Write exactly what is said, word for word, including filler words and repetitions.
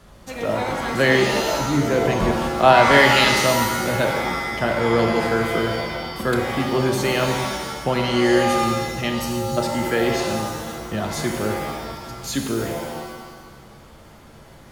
Uh, very, thank you. Uh, very handsome, kind of a real looker for for people who see him. Pointy ears and handsome, husky face, and yeah, super, super.